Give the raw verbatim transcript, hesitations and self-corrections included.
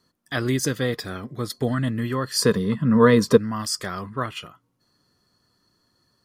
Elizaveta was born in New York City and raised in Moscow, Russia.